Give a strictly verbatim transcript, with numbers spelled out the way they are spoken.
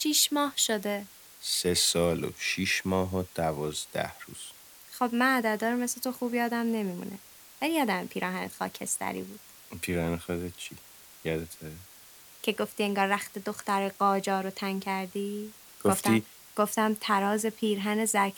شیش ماه شده. سه سال و شیش ماه و دوازده روز. خب من عددا رو مثل تو خوب یادم نمیمونه. ولی یادم پیراهنت خاکستری بود. پیراهن خودت چی؟ یادته؟ که گفتی انگار رخت دختر قاجار رو تنگ کردی؟ گفتی؟ گفتم, گفتم تراز پیرهن زرک